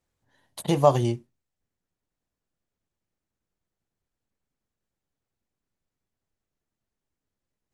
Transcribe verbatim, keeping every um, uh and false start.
Très varié.